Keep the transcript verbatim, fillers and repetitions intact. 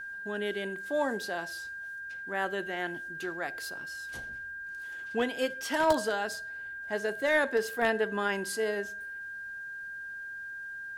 when it informs us rather than directs us. When it tells us, as a therapist friend of mine says,